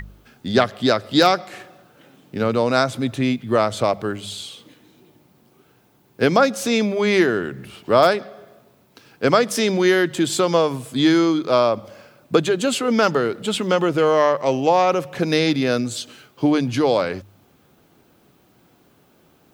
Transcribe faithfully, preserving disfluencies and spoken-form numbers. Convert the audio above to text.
Yuck, yuck, yuck. You know, don't ask me to eat grasshoppers. It might seem weird, right? It might seem weird to some of you, uh, but j- just remember, just remember there are a lot of Canadians who enjoy